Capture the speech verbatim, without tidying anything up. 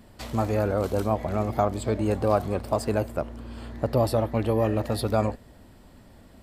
ما فيها العودة. الموقع المملكة العربية السعودية الدوادمي. لتفاصيل أكثر التواصل رقم الجوال. لا تنسوا دعم